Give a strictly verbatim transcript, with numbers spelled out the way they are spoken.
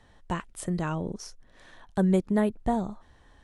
bats and owls, a midnight bell,